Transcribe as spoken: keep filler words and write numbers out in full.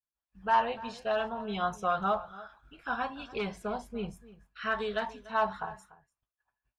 برای بیشتر ما میانسال‌ها این فقط یک احساس نیست، حقیقتی تلخ است.